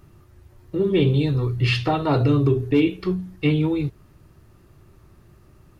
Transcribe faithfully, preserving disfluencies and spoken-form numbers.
Um menino está nadando peito em um